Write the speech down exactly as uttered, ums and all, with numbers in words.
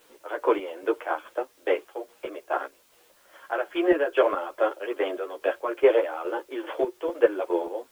raccogliendo carta, vetro e metalli. Alla fine della giornata rivendono per qualche real il frutto del lavoro